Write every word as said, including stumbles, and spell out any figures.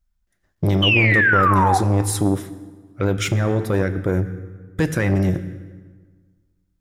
Nie mogłem dokładnie rozumieć słów, ale brzmiało to jakby: pytaj mnie.